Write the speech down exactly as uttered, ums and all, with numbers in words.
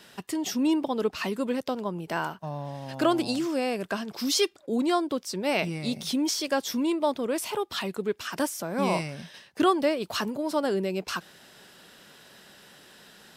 같은 주민번호로 발급을 했던 겁니다. 어... 그런데 이후에 그러니까 한 구십오 년도쯤에 예. 이 김 씨가 주민번호를 새로 발급을 받았어요. 예. 그런데 이 관공서나 은행에 박